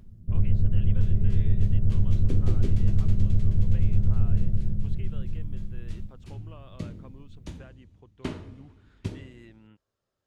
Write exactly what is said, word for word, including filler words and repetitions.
Okay, så det er alligevel et, et, et nummer, som har haft noget tid på bagen, har øh, måske været igennem et, et par tromler og er kommet ud som færdige produkt nu.